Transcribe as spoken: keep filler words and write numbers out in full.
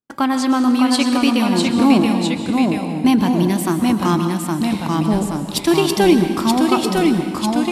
宝島のミュージックビデオのメンバーの皆さんとか一人一人の顔が